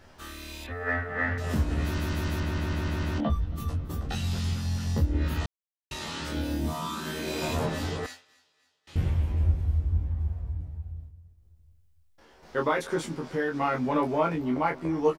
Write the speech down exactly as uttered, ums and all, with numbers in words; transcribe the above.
Everybody, it's Chris from Prepared Mind one oh one, and you might be looking